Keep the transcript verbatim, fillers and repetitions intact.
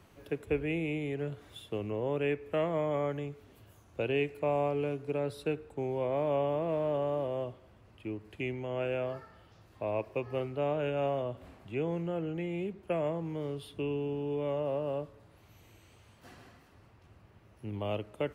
कबीर सुनो रे प्राणी परे काल ग्रस कुआ झूठी माया आप बंधाया ज्यों नलनी प्राम सुआ मारकट